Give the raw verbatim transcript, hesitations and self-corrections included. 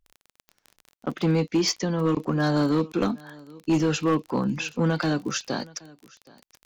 El primer pis té una balconada doble i dos balcons, un a cada costat.